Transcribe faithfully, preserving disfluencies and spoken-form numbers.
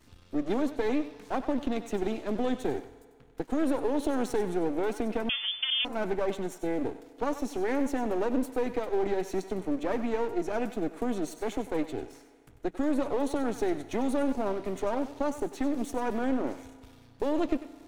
with U S B, upward connectivity and Bluetooth. The Cruiser also receives a reversing camera, navigation as standard. Plus the surround sound eleven speaker audio system from J B L is added to the Cruiser's special features. The Cruiser also receives dual zone climate control plus the tilt and slide moonroof. All the